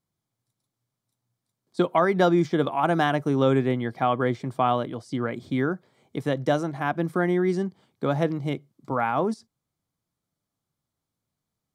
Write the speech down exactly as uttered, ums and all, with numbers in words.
So R E W should have automatically loaded in your calibration file that you'll see right here. If that doesn't happen for any reason, go ahead and hit Browse.